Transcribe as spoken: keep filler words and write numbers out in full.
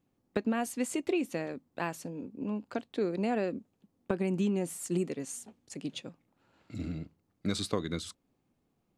bet mes visi trise esam, nu, kartu, nėra pagrindinis lyderis, sakyčiau. Mhm. Nesustokit, nes